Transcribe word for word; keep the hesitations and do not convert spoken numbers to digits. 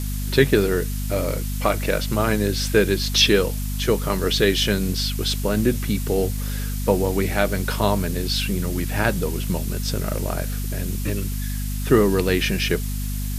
particular uh, podcast. Mine is that it's chill, chill conversations with splendid people. But what we have in common is, you know, we've had those moments in our life, and, and through a relationship